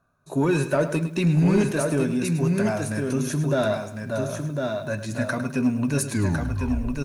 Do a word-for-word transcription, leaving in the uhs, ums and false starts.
coisas e tal, então tem muitas teorias por trás, né? Todo filme da, da, da Disney acaba tendo muitas teorias.